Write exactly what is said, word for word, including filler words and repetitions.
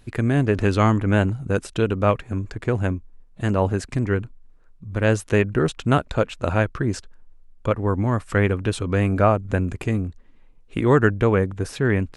He commanded his armed men that stood about him to kill him, and all his kindred. But as they durst not touch the high priest, but were more afraid of disobeying God than the king, he ordered Doeg the Syrian